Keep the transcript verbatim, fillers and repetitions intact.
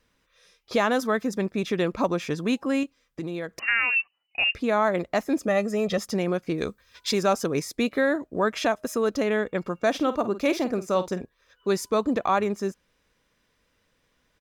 Kiana's work has been featured in Publishers Weekly, The New York Times, P R, and Essence Magazine, just to name a few. She's also a speaker, workshop facilitator, and professional publication consultant who has spoken to audiences